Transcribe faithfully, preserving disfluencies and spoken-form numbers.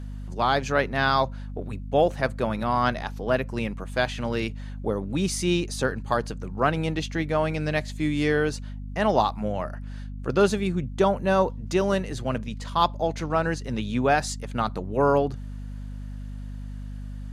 lives right now, what we both have going on athletically and professionally, where we see certain parts of the running industry going in the next few years, and a lot more. For those of you who don't know, Dylan is one of the top ultra runners in the U S, if not the world.